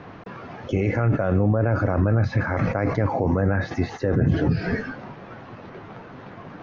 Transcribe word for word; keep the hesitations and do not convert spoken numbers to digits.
και είχαν τα νούμερα γραμμένα σε χαρτάκια χωμένα στις τσέπες τους.